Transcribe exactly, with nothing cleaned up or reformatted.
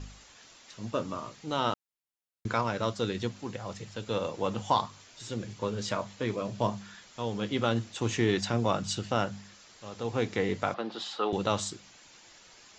成本嘛。那刚来到这里就不了解这个文化，就是美国的小费文化。然后我们一般出去餐馆吃饭，呃，都会给百分之十五到十